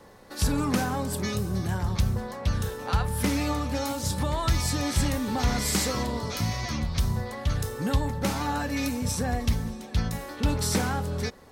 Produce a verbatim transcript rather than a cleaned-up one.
surrounds me now. I feel those voices in my soul. Nobody's end looks after